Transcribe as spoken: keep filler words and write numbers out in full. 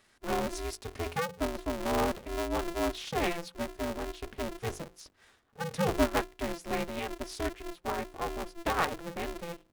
Rose used to pick out the little lord in the one-horse chaise with her when she paid visits, until the rector's lady and the surgeon's wife almost died with envy.